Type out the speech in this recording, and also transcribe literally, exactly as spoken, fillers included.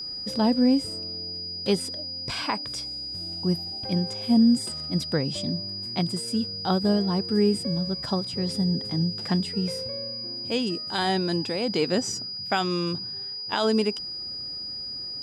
This library is packed with intense inspiration, and to see other libraries and other cultures and, and countries. Hey, I'm Andrea Davis from Alameda